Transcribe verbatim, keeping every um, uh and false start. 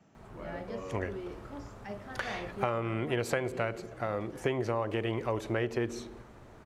Okay. Um, in a sense that um, things are getting automated